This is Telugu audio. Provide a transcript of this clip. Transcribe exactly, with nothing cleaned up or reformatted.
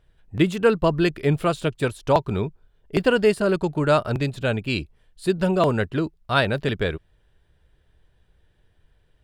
డిజిటల్ పబ్లిక్ ఇన్ఫ్రాస్ట్రక్చర్ స్టాక్ను ఇతర దేశాలకు కూడా అందించడానికి సిద్ధంగా ఉన్నట్లు ఆయన తెలిపారు.